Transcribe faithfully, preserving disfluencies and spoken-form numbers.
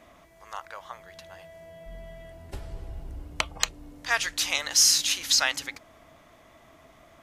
will not go hungry tonight. Patrick Tanis, Chief Scientific